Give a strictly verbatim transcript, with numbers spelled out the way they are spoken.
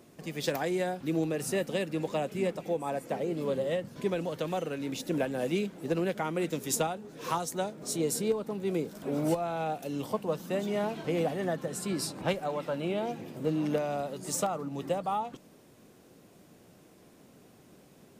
في شرعية لممارسات غير ديمقراطية تقوم على التعيين والولاءات كما المؤتمر اللي مش تملع عليه. إذن هناك عملية انفصال حاصلة سياسية وتنظيمية. والخطوة الثانية هي إعلان تأسيس هيئة وطنية للاتصال والمتابعة.